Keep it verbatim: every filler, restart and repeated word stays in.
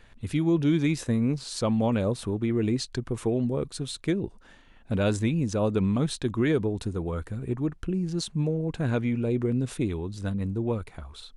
If you will do these things, someone else will be released to perform works of skill. And as these are the most agreeable to the worker, it would please us more to have you labour in the fields than in the workhouse.